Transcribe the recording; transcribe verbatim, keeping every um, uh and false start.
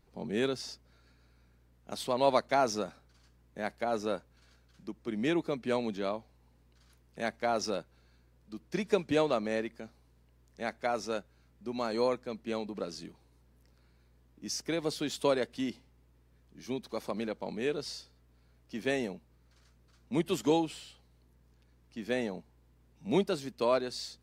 Palmeiras. A sua nova casa é a casa do primeiro campeão mundial, é a casa do tricampeão da América, é a casa do maior campeão do Brasil. Escreva sua história aqui, junto com a família Palmeiras, que venham muitos gols, que venham muitas vitórias